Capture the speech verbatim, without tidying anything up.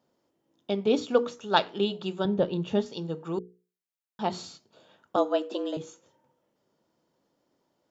And this looks likely given the interest in the group has a waiting list.